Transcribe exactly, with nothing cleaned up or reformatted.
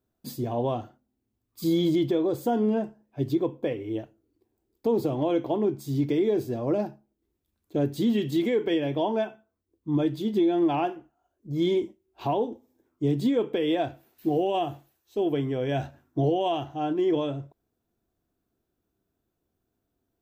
時候啊，字字着個身咧係指個鼻啊。通常我哋講到自己嘅時候咧，就係指住自己嘅鼻嚟講嘅，唔係指住個眼、耳、口，而係指個鼻啊。我啊，蘇榮瑞啊，我啊啊呢個